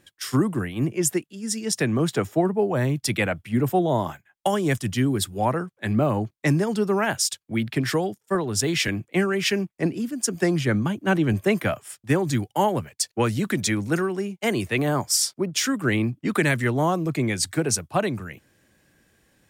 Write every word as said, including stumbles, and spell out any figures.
TruGreen is the easiest and most affordable way to get a beautiful lawn. All you have to do is water and mow, and they'll do the rest. Weed control, fertilization, aeration, and even some things you might not even think of. They'll do all of it, while you can do literally anything else. With TruGreen, you can have your lawn looking as good as a putting green.